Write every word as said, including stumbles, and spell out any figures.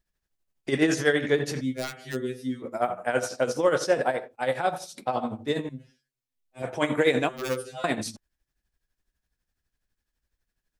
It is very good to be back here with you. Uh, as, as Laura said, I, I have um, been at Point Grey a number of times.